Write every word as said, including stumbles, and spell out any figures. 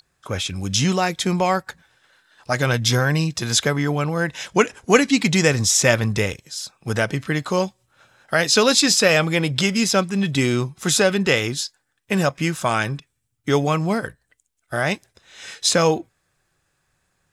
Question. Would you like to embark like on a journey to discover your one word? What, what if you could do that in seven days? Would that be pretty cool? All right. So let's just say I'm going to give you something to do for seven days and help you find your one word. All right. So